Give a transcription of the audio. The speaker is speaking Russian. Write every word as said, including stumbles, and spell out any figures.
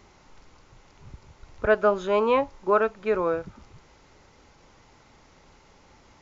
продолжение город героев